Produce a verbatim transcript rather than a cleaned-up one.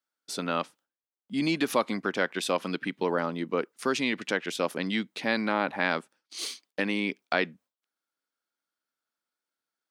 enough. You need to fucking protect yourself and the people around you, but first you need to protect yourself, and you cannot have any I